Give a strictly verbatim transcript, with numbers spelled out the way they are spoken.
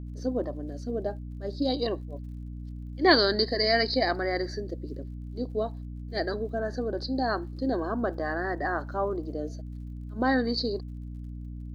saboda murna saboda baki ya ƙi rufuwa. Ina zaune ni kaɗai, ya rake amarya duk sun tafi gidan. Ni kuwa ina ɗan kuka saboda tunda tuna Muhammad da rana da aka kawo ni gidansa. Amma yau ni ce